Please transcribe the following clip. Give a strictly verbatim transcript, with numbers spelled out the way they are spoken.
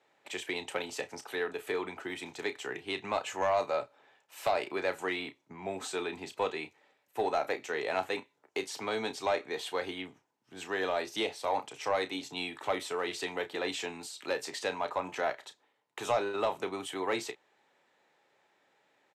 just being twenty seconds clear of the field and cruising to victory. He'd much rather fight with every morsel in his body for that victory. And I think it's moments like this where he has realised, yes, I want to try these new closer racing regulations, let's extend my contract, because I love the wheel-to-wheel racing.